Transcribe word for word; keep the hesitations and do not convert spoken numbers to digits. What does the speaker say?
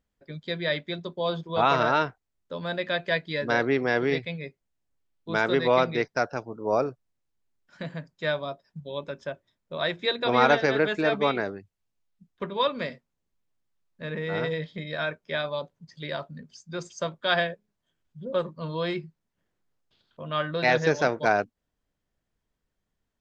क्योंकि अभी आईपीएल तो पॉज हुआ हाँ पड़ा है। हाँ। तो मैंने कहा क्या किया मैं जाए, भी कुछ मैं तो भी देखेंगे, कुछ मैं तो भी बहुत देखेंगे। देखता था फुटबॉल। क्या बात है, बहुत अच्छा। तो आईपीएल का भी तुम्हारा वै- फेवरेट वैसे प्लेयर अभी कौन है अभी? फुटबॉल में, हाँ। अरे यार क्या बात पूछ ली आपने, जो सबका है, जो वही रोनाल्डो जो है कैसे बहुत सबका?